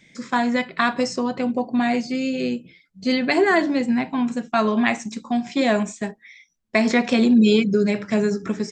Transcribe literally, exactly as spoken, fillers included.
Isso faz a, a pessoa ter um pouco mais de, de liberdade mesmo, né? Como você falou, mais de confiança. Perde aquele medo, né? Porque às vezes o professor